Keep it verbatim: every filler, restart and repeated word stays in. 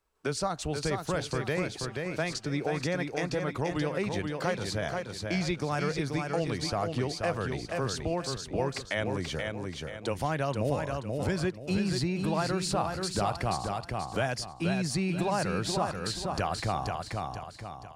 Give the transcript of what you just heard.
The socks will the stay, socks fresh, will stay for fresh for days, thanks to the thanks organic, to the organic antimicrobial, antimicrobial agent, Chitosan. Easy Glider is the only sock you'll ever need for sports, work, and leisure. To find out more, visit easy glider socks dot com. That's easy glider socks dot com.